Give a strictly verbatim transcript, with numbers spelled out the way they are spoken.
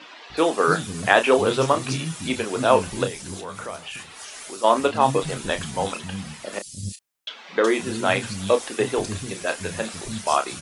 Silver, agile as a monkey, even without leg or crutch, was on the top of him next moment, and had buried his knife up to the hilt in that defenseless body.